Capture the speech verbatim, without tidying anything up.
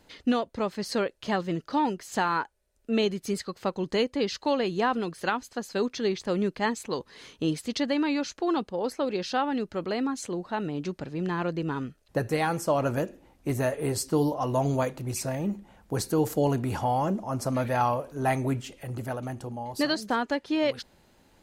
No profesor Kelvin Kong sa Medicinskog fakulteta i škole javnog zdravstva sveučilišta u Newcastleu ističe da ima još puno posla u rješavanju problema sluha među prvim narodima. The downside of it is that it is still a long wait to be seen. We're still falling behind on some of our language and developmental milestones. Nedostatak je